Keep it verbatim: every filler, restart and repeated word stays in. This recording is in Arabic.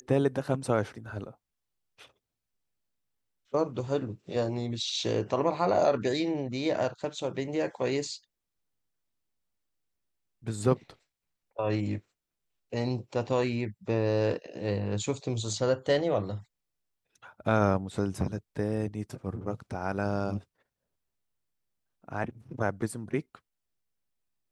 التالت ده خمسة وعشرين حلقة. برضه حلو يعني، مش طالما الحلقة أربعين دقيقة خمسة وأربعين دقيقة كويس. بالظبط. طيب انت طيب آه، آه، شفت مسلسلات تاني ولا؟ آه مسلسلات تاني اتفرجت على، عارف، مع بريزن بريك.